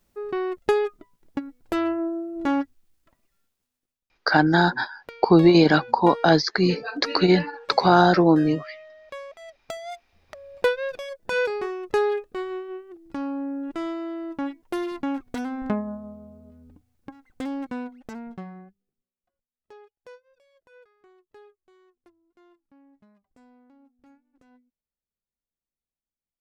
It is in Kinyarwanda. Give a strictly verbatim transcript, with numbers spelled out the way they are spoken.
kana kubera ko azi twe twarumiwe